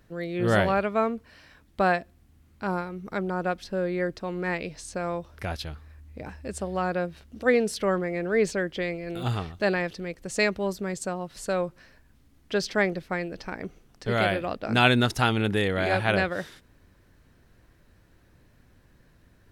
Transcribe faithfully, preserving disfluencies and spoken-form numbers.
reuse right. a lot of them. But um, I'm not up to a year till May. So gotcha. Yeah, it's a lot of brainstorming and researching, and uh-huh. then I have to make the samples myself. So just trying to find the time to right. get it all done. Not enough time in a day, right? Yep, I had never. A,